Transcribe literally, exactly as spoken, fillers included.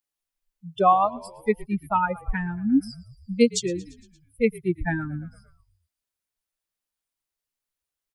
Dogs, fifty-five pounds. Bitches, fifty pounds.